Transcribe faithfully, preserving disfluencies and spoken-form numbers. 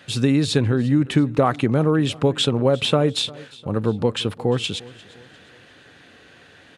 These in her YouTube documentaries, books, and websites. One of her books, of course, is